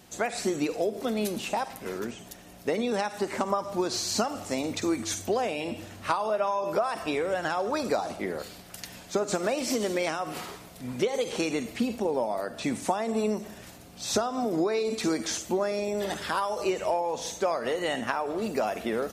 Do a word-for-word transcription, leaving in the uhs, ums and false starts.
especially the opening chapters, then you have to come up with something to explain how it all got here and how we got here. So it's amazing to me how dedicated people are to finding some way to explain how it all started and how we got here.